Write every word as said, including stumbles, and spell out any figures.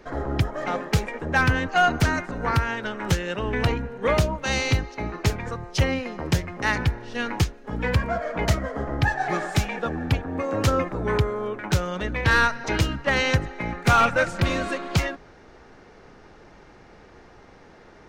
A place to dine, a glass of wine, a little late romance. It's a chain reaction. We'll see the people of the world coming out to dance, 'cause there's music